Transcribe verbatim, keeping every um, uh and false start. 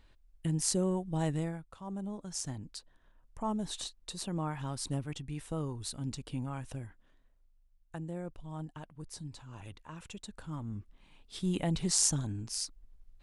and so by their communal assent promised to Sir Marhaus never to be foes unto King Arthur. And thereupon at Whitsuntide, after to come, he and his sons,